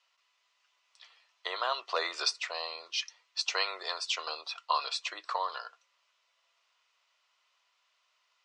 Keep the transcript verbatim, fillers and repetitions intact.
A man plays a strange, stringed instrument on a street corner.